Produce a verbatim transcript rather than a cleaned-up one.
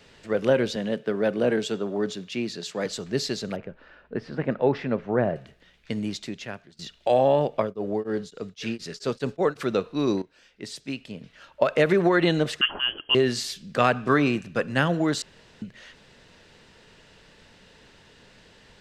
red letters in it. The red letters are the words of Jesus, right? So this isn't like a, this is like an ocean of red in these two chapters. These all are the words of Jesus. So it's important for the who is speaking. Every word in the scripture is God breathed, but now we're